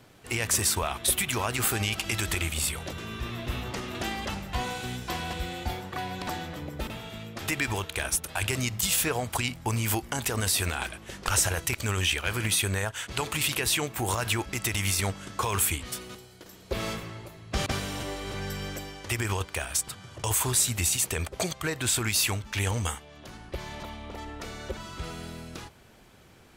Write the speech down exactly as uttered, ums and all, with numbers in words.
et accessoires, studio radiophonique et de télévision. D B Broadcast a gagné différents prix au niveau international grâce à la technologie révolutionnaire d'amplification pour radio et télévision Colfit. D B Broadcast offre aussi des systèmes complets de solutions clés en main.